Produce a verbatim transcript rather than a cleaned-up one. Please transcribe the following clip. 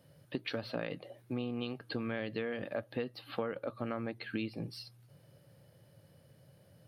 Pitricide, meaning to murder a pit for economic reasons.